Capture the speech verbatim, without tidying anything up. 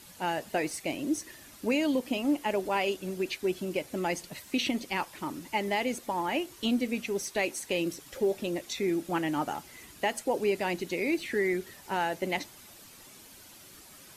uh, those schemes, we're looking at a way in which we can get the most efficient outcome, and that is by individual state schemes talking to one another. That's what we are going to do through uh, the National